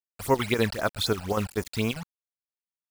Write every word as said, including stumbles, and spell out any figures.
Before we get into episode one fifteen,